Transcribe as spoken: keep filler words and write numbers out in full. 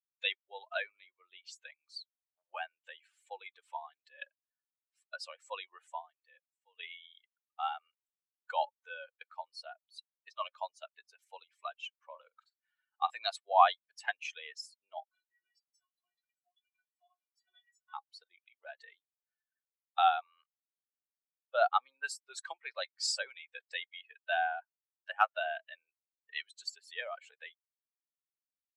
they will only release things when they fully defined it, uh, sorry, fully refined it, fully um, got the, the concept. It's not a concept, it's a fully fledged product. I think that's why potentially it's not absolutely ready. Um, but I mean, there's there's companies like Sony that debuted their, they had their, and it was just this year actually, they